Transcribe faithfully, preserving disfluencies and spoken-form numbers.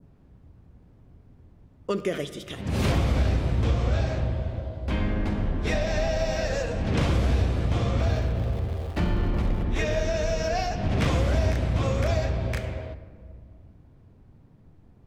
und Gerechtigkeit.